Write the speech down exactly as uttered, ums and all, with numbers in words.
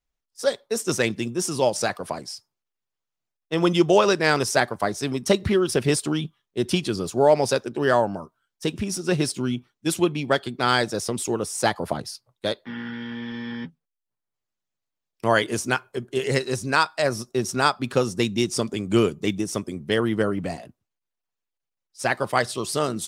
It's the same thing. This is all sacrifice. And when you boil it down to sacrifice, and we take periods of history, it teaches us. We're almost at the three hour mark. Take pieces of history. This would be recognized as some sort of sacrifice. Okay. All right. It's not, it, it's not as, it's not because they did something good. They did something very, very bad. Sacrificed their sons